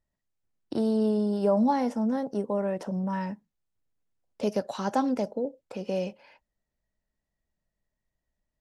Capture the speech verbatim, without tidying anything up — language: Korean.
이 영화에서는 이거를 정말 되게 과장되고 되게